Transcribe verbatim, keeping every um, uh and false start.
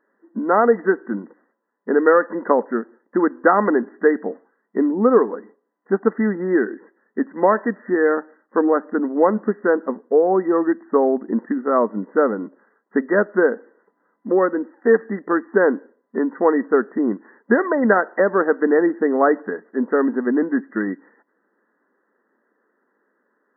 non-existence in American culture to a dominant staple in literally just a few years. Its market share from less than one percent of all yogurt sold in two thousand seven to, get this, more than fifty percent in twenty thirteen. There may not ever have been anything like this in terms of an industry